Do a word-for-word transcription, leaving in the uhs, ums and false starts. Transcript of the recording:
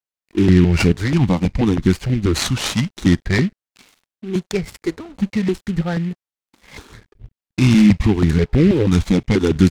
Et aujourd'hui, on va répondre à une question de Sushi qui était « Mais qu'est-ce que donc que le speedrun ?» Et pour y répondre, on a fait appel à deux